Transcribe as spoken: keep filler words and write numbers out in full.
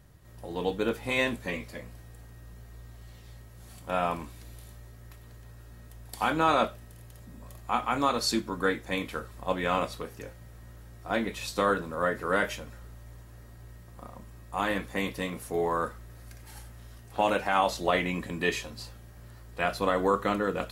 a little bit of hand painting. Um, I'm not a I, I'm not a super great painter, I'll be honest with you. I can get you started in the right direction. Um, I am painting for haunted house lighting conditions. That's what I work under. That's